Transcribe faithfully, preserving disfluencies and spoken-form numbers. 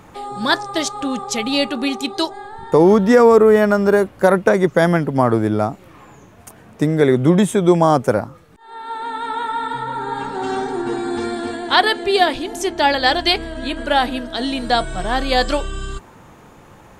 ಮತ್ತಷ್ಟು ಚಡಿಯೇಟು ಬೀಳ್ತಿತ್ತು. ಸೌದಿಯವರು ಏನಂದರೆ ಕರೆಕ್ಟಾಗಿ ಪೇಮೆಂಟ್ ಮಾಡೋದಿಲ್ಲ, ತಿಂಗಳಿಗೆ ದುಡಿಸೋದು ಮಾತ್ರ. ಅರಬ್ಬಿಯ ಹಿಂಸೆ ತಾಳಲಾರದೆ ಇಬ್ರಾಹಿಂ ಅಲ್ಲಿಂದ ಪರಾರಿಯಾದ್ರು.